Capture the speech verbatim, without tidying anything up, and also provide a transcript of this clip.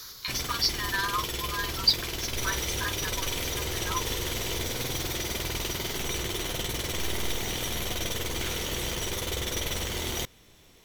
Es considerado uno de los principales antagonistas del hombre.